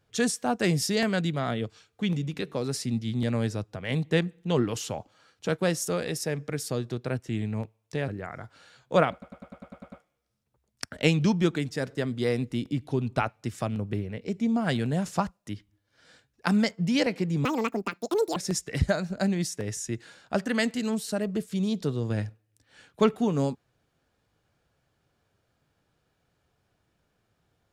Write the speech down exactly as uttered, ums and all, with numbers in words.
C'è stata insieme a Di Maio. Quindi di che cosa si indignano esattamente? Non lo so. Cioè questo è sempre il solito trattino italiana. Ora, è indubbio che in certi ambienti i contatti fanno bene e Di Maio ne ha fatti. A me dire che Di Maio non ha contatti è mentire a, a noi stessi, altrimenti non sarebbe finito dov'è. Qualcuno